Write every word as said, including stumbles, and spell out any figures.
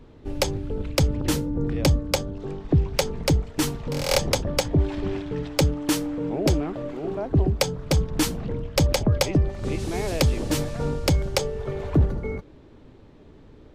Yeah. Go on now. Go on back home. He's, he's mad at you.